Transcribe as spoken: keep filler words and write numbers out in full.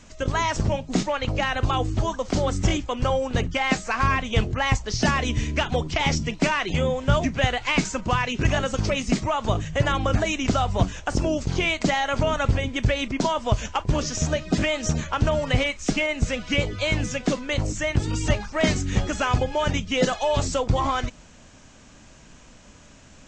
The last punk who fronted got a mouth full of false teeth. I'm known to gas a hottie and blast a shotty. Got more cash than Gotti. You don't know? You better ask somebody. Big Gunna's a crazy brother, and I'm a lady lover. A smooth kid that'll run up in your baby mother. I push a slick Benz. I'm known to hit skins and get ins and commit sins with sick friends. Cause I'm a money getter, also a honey.